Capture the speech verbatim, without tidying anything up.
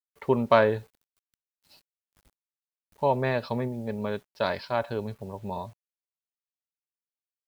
ทุนไปพ่อแม่เขาไม่มีเงินมาจ่ายค่าเทอมให้ผมหรอกหมอ